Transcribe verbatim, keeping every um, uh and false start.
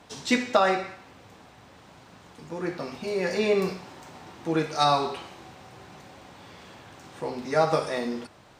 Zip tie. Put it on here in, put it out from the other end.